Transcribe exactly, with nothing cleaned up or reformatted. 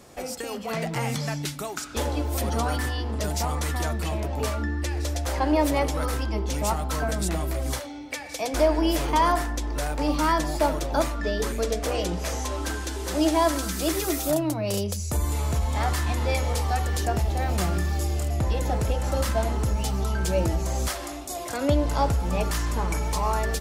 Thank you, for joining the Voltron champion. Coming up next will be the drop tournament. And then we have we have some update for the race. We have video game race, and then we'll start the truck tournament. It's a Pixel Gun three D race. Coming up next time on